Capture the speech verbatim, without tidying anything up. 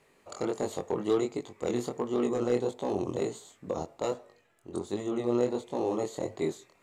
कर लेते हैं सपोर्ट जोड़ी की। तो पहली सपोर्ट जोड़ी बन रही दोस्तों उन्नीस बहत्तर, दूसरी जोड़ी बन रही दोस्तों उन्नीस सैंतीस